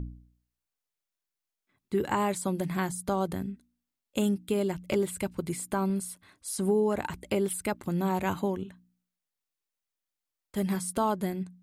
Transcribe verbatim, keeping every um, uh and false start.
Du är som den här staden. Enkel att älska på distans, svår att älska på nära håll. Den här staden